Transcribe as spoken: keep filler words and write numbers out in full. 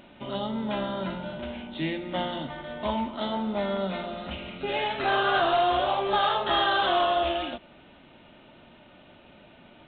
Amma, Jema, Om Amma, Jema.